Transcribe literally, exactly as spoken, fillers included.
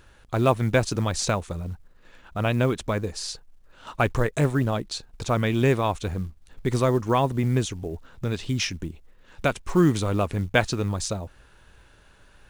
I love him better than myself, Ellen, and I know it by this. I pray every night that I may live after him, because I would rather be miserable than that he should be. That proves I love him better than myself.